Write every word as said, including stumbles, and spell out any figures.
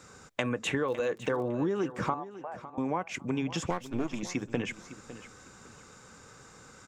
and material that they're really complex. When we watch, when you just watch the movie, you see the finish.